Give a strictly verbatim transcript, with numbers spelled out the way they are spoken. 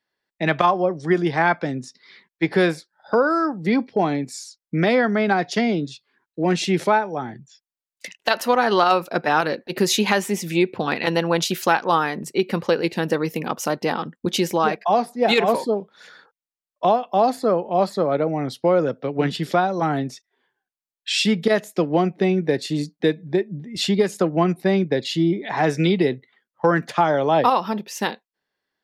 and about what really happens, because her viewpoints may or may not change once she flatlines. That's what I love about it, because she has this viewpoint, and then when she flatlines, it completely turns everything upside down, which is like yeah, also, yeah, beautiful. Also, also, also, I don't want to spoil it, but when she flatlines, she gets the one thing that she's that, that she gets the one thing that she has needed her entire life. Oh, one hundred percent.